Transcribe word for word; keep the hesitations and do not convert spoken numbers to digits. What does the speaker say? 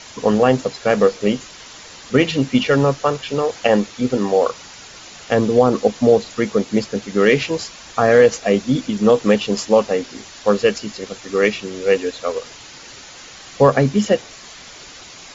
online subscribers list, bridging feature not functional, and even more. And one of most frequent misconfigurations, I R S I D is not matching slot I D for that system configuration in radio server. For I P set